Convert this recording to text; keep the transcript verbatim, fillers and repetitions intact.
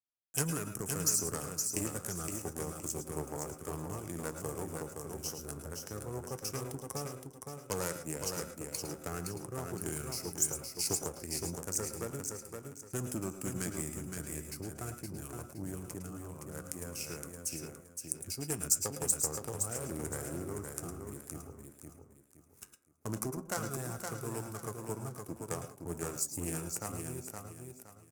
Emlem professzorán éveken át foglalkozott rovartammal, illetve a rovarokkal és az emberekkel való kapcsolatukkal, allergiás lettek sótányokra, hogy olyan sokszor sokat érintkezett velük, nem tudott úgy megérinteni egy sótányt, hogy ne alakuljon ki nála allergiás reakció. És ugyanezt tapasztalta, ha előre jövő kávétiból. Amikor utána járt a dolognak, akkor megtudta, hogy az ilyen kávét